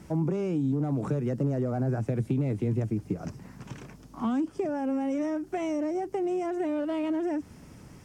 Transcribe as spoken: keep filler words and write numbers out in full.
hombre y una mujer. Ya tenía yo ganas de hacer cine de ciencia ficción. ¡Ay, qué barbaridad, Pedro! Ya tenías de verdad ganas de hacer